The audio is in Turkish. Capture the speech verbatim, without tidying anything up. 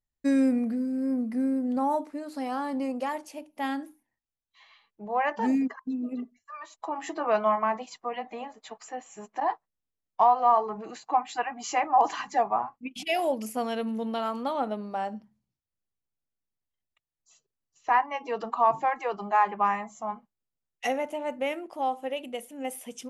Güm güm güm ne yapıyorsa yani gerçekten Bu arada güm birkaç gündür güm. bizim üst komşu da böyle normalde hiç böyle değildi. Çok sessizdi. Allah Allah, bir üst komşulara bir şey mi oldu acaba? Bir şey oldu sanırım, bundan anlamadım ben. Sen ne diyordun? Kuaför diyordun galiba en son. Evet evet, benim kuaföre gidesim ve saçımı